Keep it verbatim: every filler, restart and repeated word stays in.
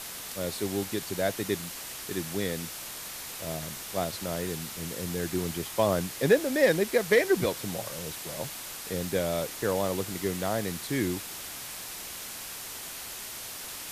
Uh, so we'll get to that. They did they did win uh, last night, and, and, and they're doing just fine. And then the men, they've got Vanderbilt tomorrow as well. And uh, Carolina looking to go nine and two.